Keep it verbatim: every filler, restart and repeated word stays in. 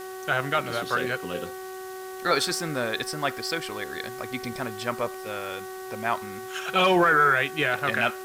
I haven't gotten to that part yet. Later. Oh, it's just in the, it's in like the social area. Like you can kind of jump up the the mountain. Oh, right, right, right. Yeah, okay. And that,